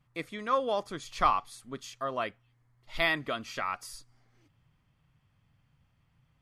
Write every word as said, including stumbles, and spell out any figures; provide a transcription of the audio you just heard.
if you know Walter's chops, which are like handgun shots,